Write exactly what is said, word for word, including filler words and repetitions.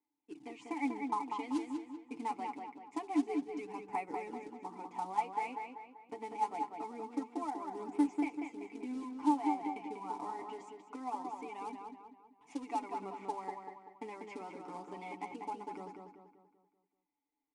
there's certain options. You can have like, like sometimes they do have private rooms, it's more hotel-like, right? But then they have like a room for four, a room for six, and you can do co-ed if you want, or just girls, you know? So we got a room of four, and there were two other girls in it. I think one of the girls